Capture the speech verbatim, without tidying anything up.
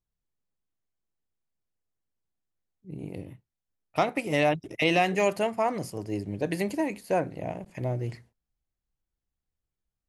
İyi. Kanka peki eğlence, eğlence ortamı falan nasıldı İzmir'de? Bizimkiler güzel ya. Fena değil.